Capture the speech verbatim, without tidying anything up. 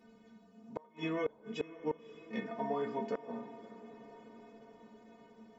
Buckley Road, Jalan Buroh and Amoy Hotel